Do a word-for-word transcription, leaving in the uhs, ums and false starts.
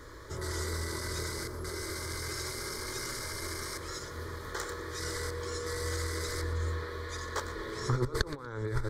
Chyba tu mają wjechać.